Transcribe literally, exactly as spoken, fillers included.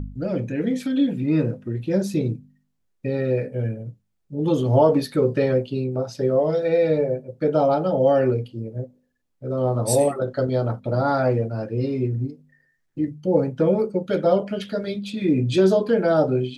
Não, intervenção divina, porque assim, é, é, um dos hobbies que eu tenho aqui em Maceió é, é pedalar na orla aqui, né? Pedalar na Sim. orla, caminhar na praia, na areia ali. E, pô, então eu pedalo praticamente dias alternados.